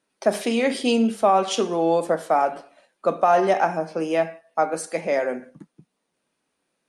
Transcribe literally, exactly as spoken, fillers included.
Tá fíorchaoin fáilte romham ar fad, go baile a shlíodh agus go hÉireann.